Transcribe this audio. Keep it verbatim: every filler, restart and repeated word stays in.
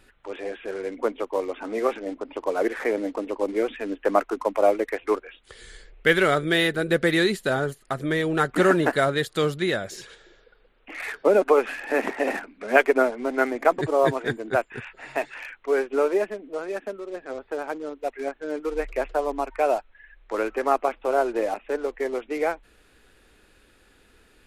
pues es el encuentro con los amigos, el encuentro con la Virgen, el encuentro con Dios en este marco incomparable que es Lourdes. Pedro, hazme de periodista, hazme una crónica de estos días. Bueno, pues, eh, verdad que no, no en mi campo, pero vamos a intentar. Pues los días en, los días en Lourdes, a los tres años, la primera vez en Lourdes, que ha estado marcada por el tema pastoral de hacer lo que los diga,